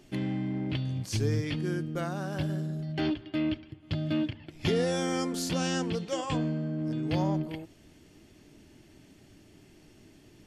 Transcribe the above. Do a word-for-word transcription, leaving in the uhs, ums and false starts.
and say goodbye. Hear him slam the door and walk away.